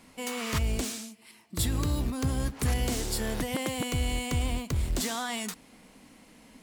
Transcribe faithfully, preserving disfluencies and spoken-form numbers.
झूमते चले जाएं